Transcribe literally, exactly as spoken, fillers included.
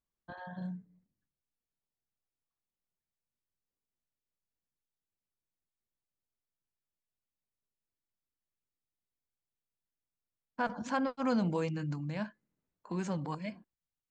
아, 산, 산으로는 뭐 있는 동네야? 거기선 뭐 해?